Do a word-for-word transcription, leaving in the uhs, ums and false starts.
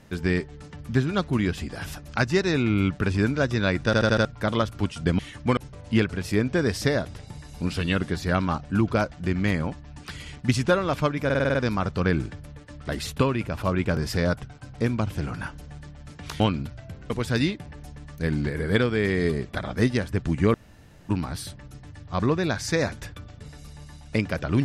Desde, desde una curiosidad. Ayer el presidente de la Generalitat, Carles Puigdemont, bueno, y el presidente de SEAT, un señor que se llama Luca De Meo, visitaron la fábrica de Martorell, la histórica fábrica de SEAT en Barcelona. Bueno, pues allí, el heredero de Tarradellas, de Pujol, más, habló de la SEAT en Cataluña.